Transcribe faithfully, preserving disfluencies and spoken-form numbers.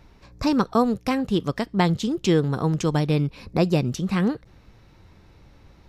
thay mặt ông can thiệp vào các bang chiến trường mà ông Joe Biden đã giành chiến thắng.